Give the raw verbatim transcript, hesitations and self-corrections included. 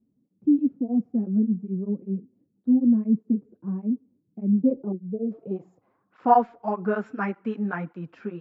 T four seven zero eight two nine six I, and date of birth is fourth August nineteen ninety-three.